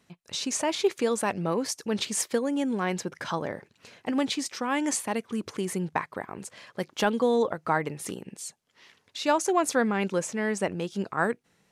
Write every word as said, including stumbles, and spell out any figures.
She says she feels that most when she's filling in lines with color and when she's drawing aesthetically pleasing backgrounds like jungle or garden scenes. She also wants to remind listeners that making art